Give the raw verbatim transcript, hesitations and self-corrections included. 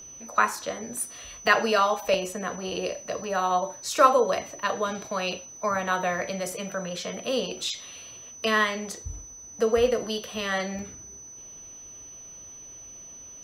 questions that we all face and that we that we all struggle with at one point or another in this information age. And the way that we can